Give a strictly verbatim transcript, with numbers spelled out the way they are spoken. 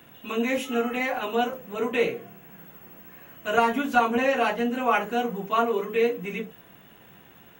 Mangesh Narude, Amar Warude, Raju Jambhale, Rajendra Wadkar, Bhupal Warude, Dilip